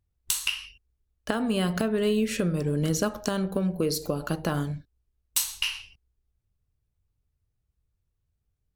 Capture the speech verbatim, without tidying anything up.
Taamu ya kabiri y'ishomero neeza kutandika omu kwezi kwa kataano.